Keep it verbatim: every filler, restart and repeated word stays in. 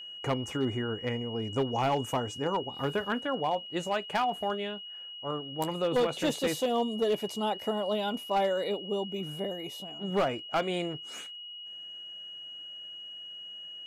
come through here annually. The wildfires. There are, are there aren't there wild? Is like California or one of those Look, western just states? Just assume that if it's not currently on fire, it will be very soon. Right. I mean,